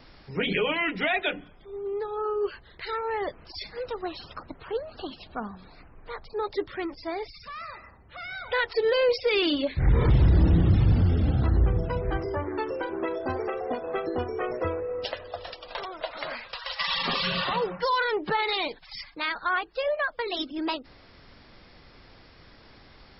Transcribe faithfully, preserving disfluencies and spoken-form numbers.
Real dragon! No, Parrot. I wonder where she got the princess from. That's not a princess. That's Lucy! Oh, Gordon Bennett! Now, I do not believe you meant...